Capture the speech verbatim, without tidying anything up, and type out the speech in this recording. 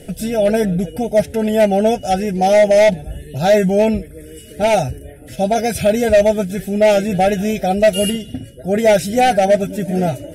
অনেক দুঃখ কষ্ট নিয়ে মনত আজি মা বাপ ভাই বোন হ্যাঁ সবাকে ছাড়িয়ে যাবা হচ্ছে পুনা আজি বাড়ি থেকে কান্দা করি করি আসিয়া যাবা হচ্ছে পুনা।